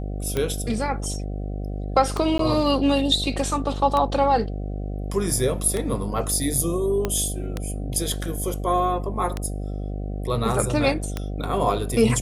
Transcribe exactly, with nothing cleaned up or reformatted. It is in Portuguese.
Percebeste? Exato. Quase como ah. uma justificação para faltar ao trabalho. Por exemplo, sim, não, não é preciso dizer que foste para, para Marte. Pela NASA. Exatamente. Não, é? Não olha, tive yeah.